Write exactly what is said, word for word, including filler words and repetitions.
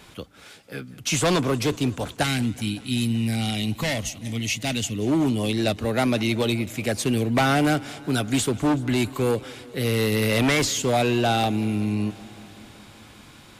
Eh, ci sono progetti importanti in, in corso, ne voglio citare solo uno: il programma di riqualificazione urbana, un avviso pubblico eh, emesso alla... Mh,